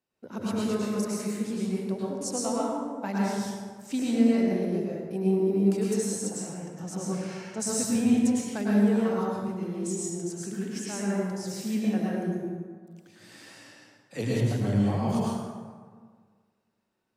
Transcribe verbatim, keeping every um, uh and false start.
habe ich manchmal das Gefühl, ich lebe doppelt so lang, weil ich viel mehr erlebe in, in, in kürzester Zeit. Also das verbindet bei mir auch mit dem Lesen, das Glücklichsein und das viel erleben. Erlebt man ja auch